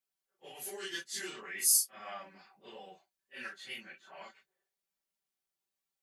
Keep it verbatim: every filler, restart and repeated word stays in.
Well, before we get to the race, um, little entertainment talk.